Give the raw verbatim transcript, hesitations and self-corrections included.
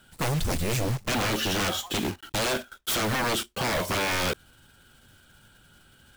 Go on to the usual. Yeah, I was just asking, uh, so how was part of uh,